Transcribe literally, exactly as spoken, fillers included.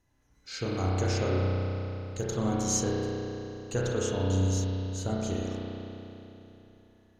Chemin Cachol, quatre-vingt-dix-sept, quatre cent dix Saint-Pierre